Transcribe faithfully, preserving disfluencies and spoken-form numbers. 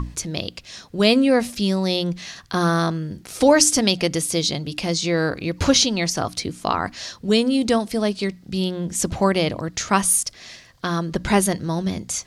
to make, when you're feeling um, forced to make a decision because you're you're pushing yourself too far, when you don't feel like you're being supported or trust um, the present moment,